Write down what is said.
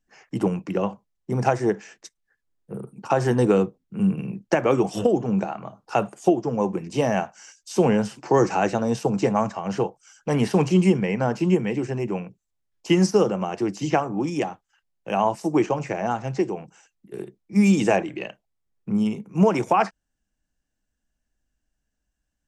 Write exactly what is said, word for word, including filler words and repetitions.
一种比较，因为它是，呃，它是那个嗯，代表一种厚重感嘛，它厚重啊，稳健啊。送人普洱茶相当于送健康长寿，那你送金骏眉呢？金骏眉就是那种金色的嘛，就是吉祥如意啊，然后富贵双全啊，像这种呃寓意在里边。你茉莉花茶